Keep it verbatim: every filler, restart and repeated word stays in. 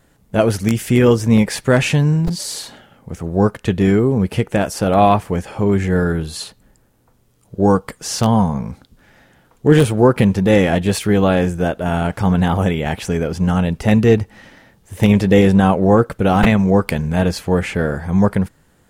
That was Lee Fields and the Expressions with Work to Do. And we kicked that set off with Hozier's Work Song. We're just working today. I just realized that uh, commonality, actually, that was not intended. The theme today is not work, but I am working, that is for sure. I'm working